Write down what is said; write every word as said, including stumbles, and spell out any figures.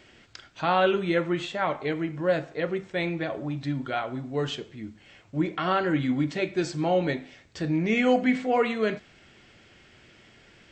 Hallelujah. Every shout, every breath, everything that we do, God, we worship you. We honor you. We take this moment to kneel before you and